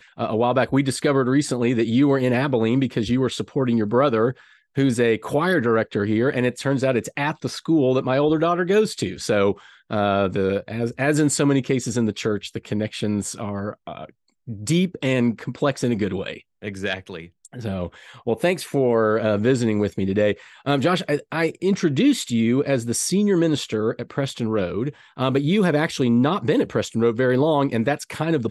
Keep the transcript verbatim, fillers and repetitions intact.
uh, a while back. We discovered recently that you were in Abilene because you were supporting your brother, who's a choir director here. And it turns out it's at the school that my older daughter goes to. So uh, the as as in so many cases in the church, the connections are uh, deep and complex in a good way. Exactly. So, well, thanks for uh, visiting with me today. Um, Josh, I, I introduced you as the senior minister at Preston Road, uh, but you have actually not been at Preston Road very long, and that's kind of the